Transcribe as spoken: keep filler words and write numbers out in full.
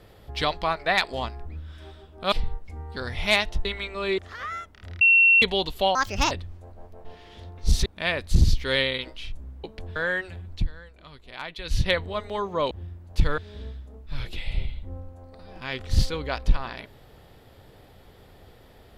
jump on that one. Uh, your hat seemingly able to fall off your head. See, that's strange. Turn, turn. Okay, I just have one more rope. Turn. Okay, I still got time.